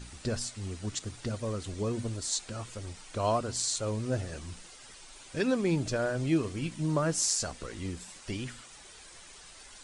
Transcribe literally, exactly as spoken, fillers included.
destiny of which the devil has woven the stuff and God has sewn the hem. In the meantime, you have eaten my supper, you thief.